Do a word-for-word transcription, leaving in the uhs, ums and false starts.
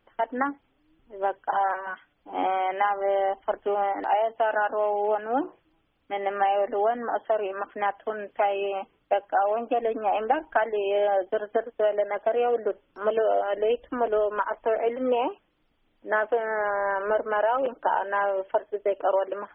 ፈትና በቃ ናብ ፍርዱ አይተራሮ ወኑ ምንም አይወልወን ማሰሪ ምክንያቱን ታይ በቃ ወንጀለኛ እምባር ካሊ ዝርዝር ዘለ ነገር ያውሉ ሙሉ ለይት ሙሉ ማዕቶ ዕልሚ ናብ ምርመራው እንካ ናብ ፍርድ ዘይቀርወልማ